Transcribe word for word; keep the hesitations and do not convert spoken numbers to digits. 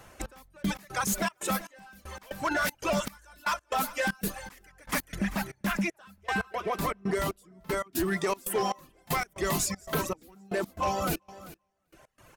Me take a snapshot, open and close like a laptop, girl. Cock it up, girl. One, one girl, two girl, three girls, four, five girls, six girls, I want them all.